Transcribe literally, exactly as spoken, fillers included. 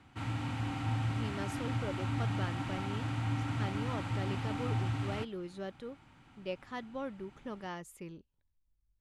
হিমাচল প্ৰদেশত বানপানীয়ে স্থানীয় অট্টালিকাবোৰ উটুৱাই লৈ যোৱাটো দেখাত বৰ দুখ লগা আছিল।